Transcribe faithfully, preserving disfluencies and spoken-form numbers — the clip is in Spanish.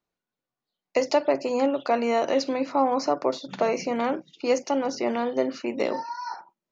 Esta pequeña localidad es muy famosa por su tradicional Fiesta Nacional del Fideo.